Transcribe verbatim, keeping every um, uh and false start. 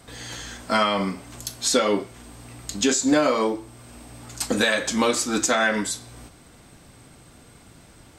Um, so just know that most of the times